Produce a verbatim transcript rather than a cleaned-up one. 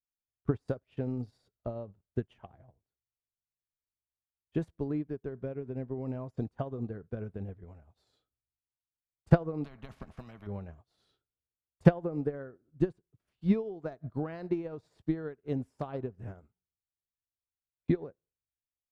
perceptions of the child. Just believe that they're better than everyone else and tell them they're better than everyone else. Tell them they're different from everyone else. Tell them they're, just fuel that grandiose spirit inside of them. Fuel it.